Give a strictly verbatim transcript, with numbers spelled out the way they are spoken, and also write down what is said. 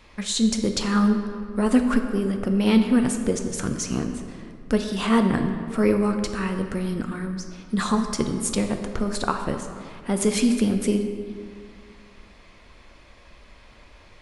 marched into the town rather quickly like a man who has business on his hands. But he had none, for he walked by the Brannan Arms and halted and stared at the post office, as if he fancied